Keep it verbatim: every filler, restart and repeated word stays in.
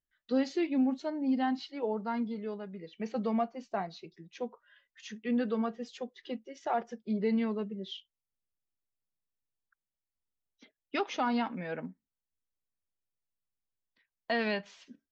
Dolayısıyla yumurtanın iğrençliği oradan geliyor olabilir. Mesela domates de aynı şekilde. Çok küçüklüğünde domates çok tükettiyse artık iğreniyor olabilir. Yok, şu an yapmıyorum. Evet.